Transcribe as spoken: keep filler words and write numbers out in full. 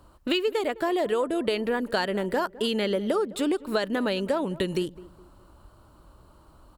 వివిధ రకాల రోడోడెండ్రాన్ కారణంగా ఈ నెలల్లో జులుక్ వర్ణమయంగా ఉంటుంది.